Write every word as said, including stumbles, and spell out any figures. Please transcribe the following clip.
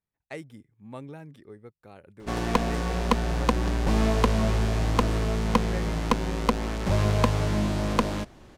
ꯑꯩꯒꯤ ꯃꯪꯂꯥꯟꯒꯤ ꯑꯣꯏꯕ ꯀꯥꯔ ꯑꯗꯨ